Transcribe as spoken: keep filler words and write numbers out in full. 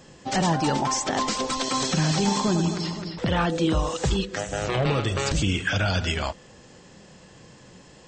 Radio Mostar, Radio Konjic, Radio X, Omladinski radio.